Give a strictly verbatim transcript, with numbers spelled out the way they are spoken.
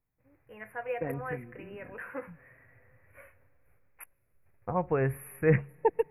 y no sabría cómo describirlo. No, pues... Eh.